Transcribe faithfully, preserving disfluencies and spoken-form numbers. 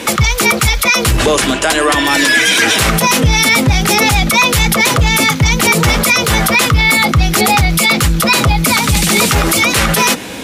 Boss man, turn around, man.